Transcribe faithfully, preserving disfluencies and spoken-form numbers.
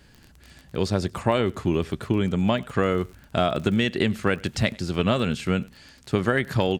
It also has a cryocooler for cooling the micro, uh, the mid-infrared detectors of another instrument to a very cold